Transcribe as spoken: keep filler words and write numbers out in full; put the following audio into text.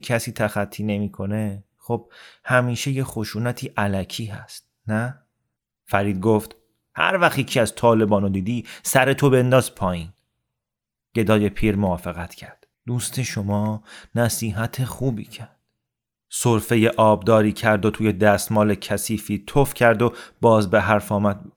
کسی تخطی نمیکنه خب همیشه یه خشونتی الکی هست، نه؟ فرید گفت هر وقت یکی از طالبانو دیدی سر تو بنداز پایین. گدای پیر موافقت کرد. دوست شما نصیحت خوبی کرد. سرفه آبداری کرد و توی دستمال کثیفی تف کرد و باز به حرف آمد.